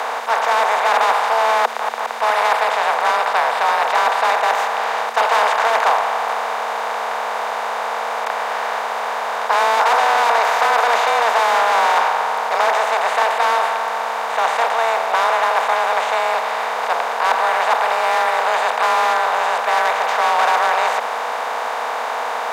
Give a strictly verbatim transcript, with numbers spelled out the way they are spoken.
My charger's got about four, four and a half inches of ground clearance, so on a job site that's sometimes critical. Uh, other on the front of the machine is our uh, emergency descent valve. So simply mount it on the front of the machine. The operator's up in the air and he loses power, loses battery control, whatever, and he's